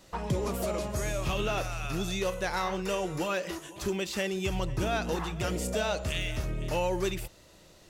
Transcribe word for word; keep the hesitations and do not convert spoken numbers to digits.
Do it for the real. Hold up, Woozy off that I don't know what. Too much Henny in my gut, O G got me stuck. Already